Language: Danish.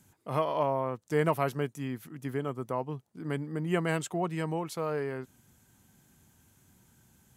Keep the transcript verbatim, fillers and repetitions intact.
Og, og det ender faktisk med, at de, de vinder det dobbelt. Men, men i og med, at han scorer de her mål, så... Øh,